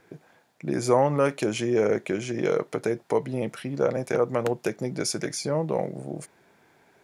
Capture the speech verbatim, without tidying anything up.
les zones là, que j'ai euh, que j'ai euh, peut-être pas bien pris là, à l'intérieur de ma note technique de sélection. Donc, vous